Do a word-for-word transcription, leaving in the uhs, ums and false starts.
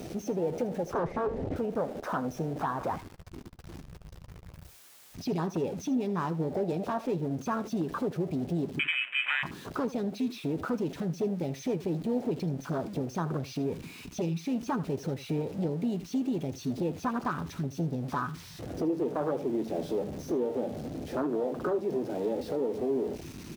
一系列政策措施，推动创新发展。据了解，近年来我国研发费用加计扣除比例，各项支持科技创新的税费优惠政策有效落实，减税降费措施有力激励了企业加大创新研发。经济最高效数据显示，四月份全国高技术产业销售收入